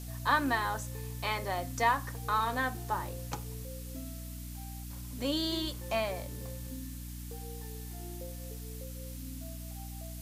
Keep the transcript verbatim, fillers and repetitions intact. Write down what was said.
a mouse, and a duck on a bike. The end.